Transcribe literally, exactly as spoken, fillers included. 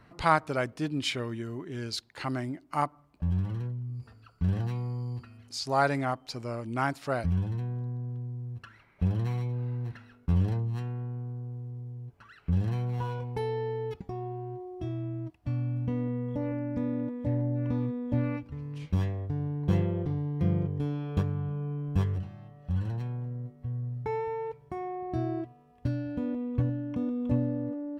part that I didn't show you is coming up, sliding up to the ninth fret.